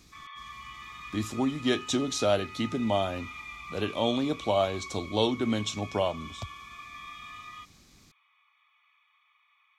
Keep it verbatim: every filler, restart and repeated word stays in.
Before you get too excited, keep in mind that it only applies to low-dimensional problems.